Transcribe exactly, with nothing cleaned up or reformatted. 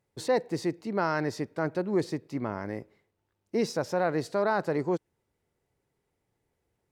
sette settimane, settantadue settimane. Essa sarà restaurata, ricostruita